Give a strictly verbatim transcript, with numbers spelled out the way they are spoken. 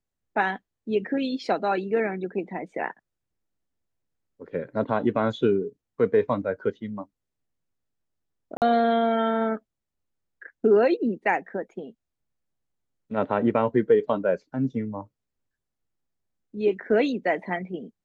搬，也可以小到一个人就可以抬起来。OK，那它一般是会被放在客厅吗？嗯，可以在客厅，那它一般会被放在餐厅吗？也可以在餐厅。